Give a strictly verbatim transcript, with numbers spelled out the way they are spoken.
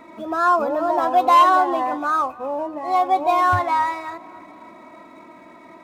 Mickey Mouse, en un video, Mickey Mouse, en el video, la